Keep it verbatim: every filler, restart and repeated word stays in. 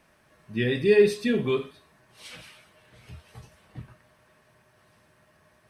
The idea is still good.